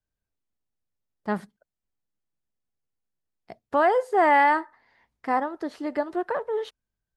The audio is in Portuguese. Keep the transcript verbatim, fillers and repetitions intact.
Tá... Pois é. Caramba, tô te ligando pra cá.